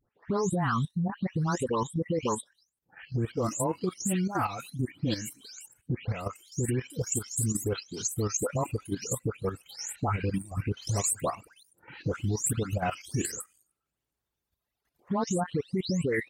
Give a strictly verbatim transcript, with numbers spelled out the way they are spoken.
Scroll down, not technological, disabled. Based on also cannot be changed because it is a system gesture, so it's the opposite of the first item I just talked about. Let's move to the last tier. Try to watch with two fingers